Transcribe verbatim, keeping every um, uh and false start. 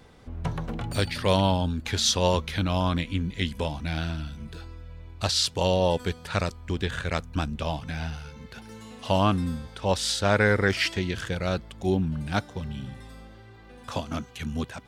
اجرام که ساکنان این ایوانند، اسباب تردد خردمندانند. هان تا سر رشته خرد گم نکنی، کانان که مدبر